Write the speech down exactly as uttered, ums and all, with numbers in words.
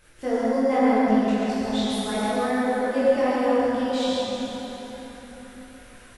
Phil will never be dangerous, precious life order. Forgive guiding application.